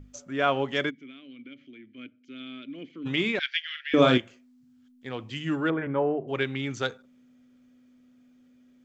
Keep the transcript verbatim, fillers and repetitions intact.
Yeah, we'll get into that one definitely. But uh, no, for me, I think it would be like, you know, do you really know what it means that